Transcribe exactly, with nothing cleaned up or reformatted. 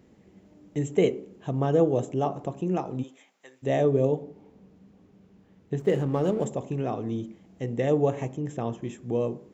Instead, her mother was loud talking loudly and there will Instead her mother was talking loudly and there were hacking sounds which were